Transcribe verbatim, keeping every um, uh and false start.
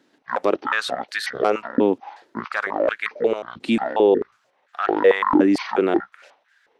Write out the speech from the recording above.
Aparte de eso, estoy cerrando el cargador, que es como un kilo adicional.